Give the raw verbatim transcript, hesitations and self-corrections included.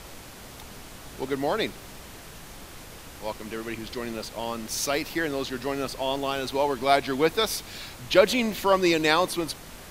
Well, good morning. Welcome to everybody who's joining us on site here, and those who are joining us online as well. We're glad you're with us. Judging from the announcements